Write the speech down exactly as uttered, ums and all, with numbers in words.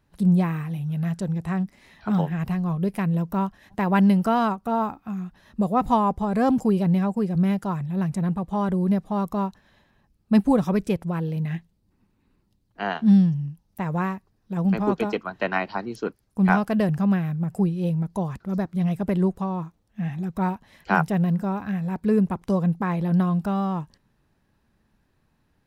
กินยาอะไรเงี้ยนะจนกระทั่งหาทางออกด้วยกันแล้วก็แต่วันหนึ่งก็ก็บอกว่าพอพอเริ่มคุยกันเนี่ยเขาคุยกับแม่ก่อนแล้วหลังจากนั้นพอพ่อรู้เนี่ยพ่อก็ไม่พูดกับเขาไปเจ็ดวันเลยนะอ่าอืมแต่ว่าแล้วคุณพ่อก็เจ็ดวันแต่นายท้ายที่สุดคุณพ่อก็เดินเข้ามามาคุยเองมากอดว่าแบบยังไงก็เป็นลูกพ่ออ่าแล้วก็หลังจากนั้นก็อ่าราบรื่นปรับตัวกันไปแล้วน้องก็